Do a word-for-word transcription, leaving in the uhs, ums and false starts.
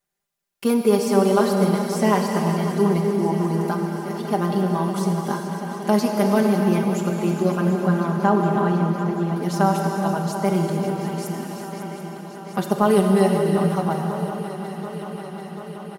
Kenties se oli lasten säästäminen tunnekuohuilta ja ikävän ilmauksilta, tai sitten vanhempien uskottiin tuovan mukanaan taudin aiheuttajia ja saastuttavan steriiliympäristön. Vasta paljon myöhemmin on havaittu,